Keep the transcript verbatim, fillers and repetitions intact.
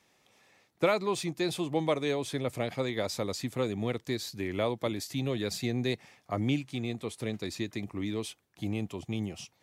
Tras los intensos bombardeos en la Franja de Gaza, la cifra de muertes del lado palestino ya asciende a mil quinientos treinta y siete, incluidos quinientos niños.